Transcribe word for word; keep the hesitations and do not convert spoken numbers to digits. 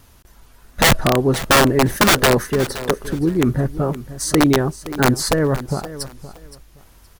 Pepper was born in Philadelphia to Doctor William Pepper, Senior and Sarah Platt.